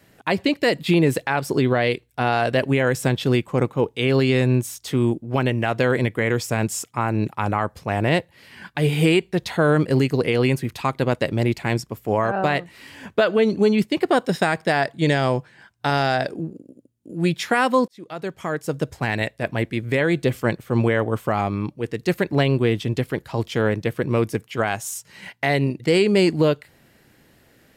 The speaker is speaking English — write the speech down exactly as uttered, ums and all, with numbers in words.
I think that Gene is absolutely right, uh, that we are essentially, quote unquote, aliens to one another in a greater sense on, on our planet. I hate the term illegal aliens. We've talked about that many times before. Oh. But but when, when you think about the fact that, you know, uh, we travel to other parts of the planet that might be very different from where we're from, with a different language and different culture and different modes of dress, and they may look